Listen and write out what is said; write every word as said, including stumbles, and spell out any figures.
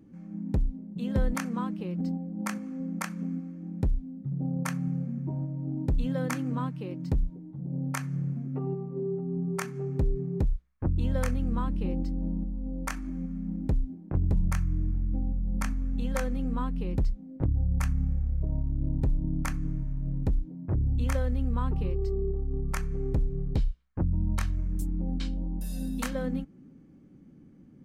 E-learning market. E-learning market. E-learning market. E-learning market. E-learning market. E-learning